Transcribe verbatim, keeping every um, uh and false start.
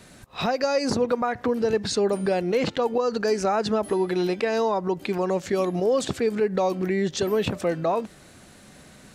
Hi guys, welcome back to another episode of Ganesh talk world. तो guys आज मैं आप लोगों के लिए लेके आया हूँ आप लोग की one of your most favourite dog breed, German shepherd dog.